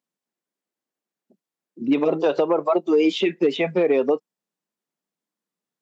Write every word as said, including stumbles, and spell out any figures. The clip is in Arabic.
دي برضه يعتبر برضه ايه، شبه شبه رياضات.